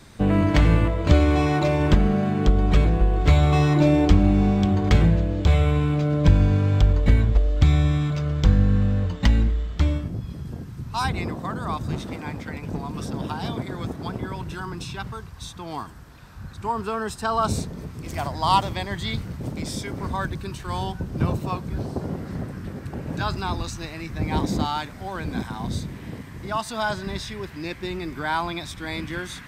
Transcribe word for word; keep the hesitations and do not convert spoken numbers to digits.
Hi, Daniel Carter, Off Leash Canine Training, Columbus, Ohio, here with one-year-old German Shepherd, Storm. Storm's owners tell us he's got a lot of energy, he's super hard to control, no focus, does not listen to anything outside or in the house. He also has an issue with nipping and growling at strangers.